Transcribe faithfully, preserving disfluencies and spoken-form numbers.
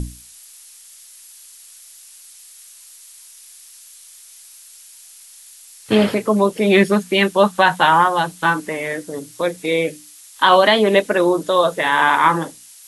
Y es que como que en esos tiempos pasaba bastante eso, porque ahora yo le pregunto, o sea, a,